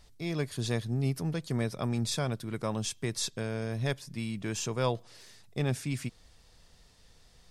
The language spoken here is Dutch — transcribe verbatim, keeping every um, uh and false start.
Eerlijk gezegd niet, omdat je met Amin Sarr natuurlijk al een spits uh, hebt die dus zowel in een vier vier